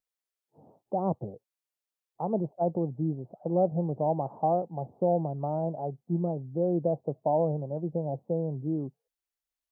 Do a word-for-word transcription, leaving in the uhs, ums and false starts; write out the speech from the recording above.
Stop it. I'm a disciple of Jesus. I love him with all my heart, my soul, my mind. I do my very best to follow him in everything I say and do.